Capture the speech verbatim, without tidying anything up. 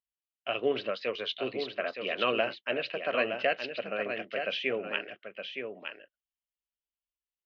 Alguns dels seus estudis per a pianola han estat arranjats per a la interpretació humana.